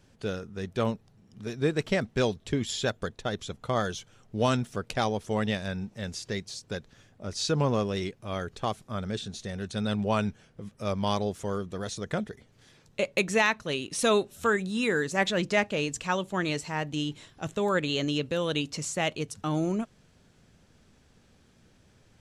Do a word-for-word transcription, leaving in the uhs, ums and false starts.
uh, they don't they, they can't build two separate types of cars, one for California and, and states that uh, similarly are tough on emission standards, and then one uh, model for the rest of the country. Exactly. So for years, actually decades, California has had the authority and the ability to set its own